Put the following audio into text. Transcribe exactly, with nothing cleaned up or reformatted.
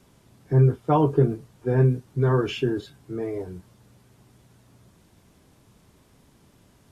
And the falcon then nourishes man.